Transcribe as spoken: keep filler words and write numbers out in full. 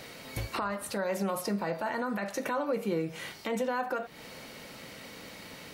Hi, it's Therese in Austin Paper and I'm back to colour with you. And today I've got